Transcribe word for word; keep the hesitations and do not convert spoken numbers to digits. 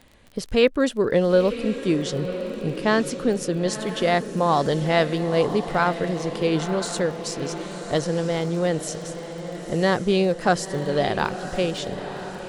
His papers were in a little confusion, in consequence of Mister Jack Maldon having lately proffered his occasional services as an amanuensis, and not being accustomed to that occupation.